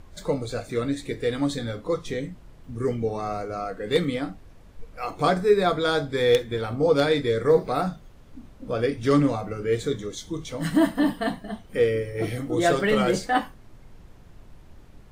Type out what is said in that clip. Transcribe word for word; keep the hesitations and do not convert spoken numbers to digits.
Las conversaciones que tenemos en el coche rumbo a la academia, aparte de hablar de, de la moda y de ropa, ¿vale? Yo no hablo de eso, yo escucho. Eh, vosotras,